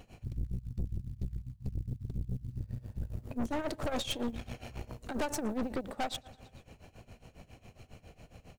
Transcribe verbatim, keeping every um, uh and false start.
That question, that's a really good question.